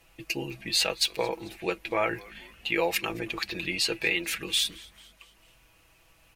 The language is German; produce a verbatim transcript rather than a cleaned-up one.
Mittel wie Satzbau und Wortwahl die Aufnahme durch den Leser beeinflussen.